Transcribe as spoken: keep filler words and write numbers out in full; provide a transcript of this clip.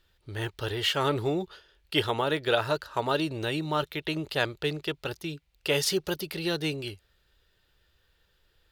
मैं परेशान हूँ कि हमारे ग्राहक हमारी नई मार्केटिंग कैम्पेन के प्रति कैसी प्रतिक्रिया देंगे।